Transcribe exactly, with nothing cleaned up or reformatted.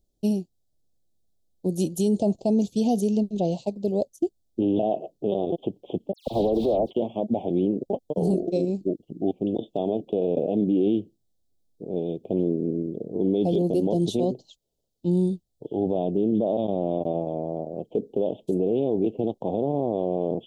ايه؟ ودي دي انت مكمل فيها، دي اللي مريحاك دلوقتي؟ لا يعني سبت سبتها برضه، قعدت فيها حبة حلوين و- و- اوكي. وفي النص عملت ام بي اي، كان والميجر حلو كان جدا، ماركتينج. شاطر. امم. وبعدين بقى سبت بقى اسكندرية وجيت هنا القاهرة،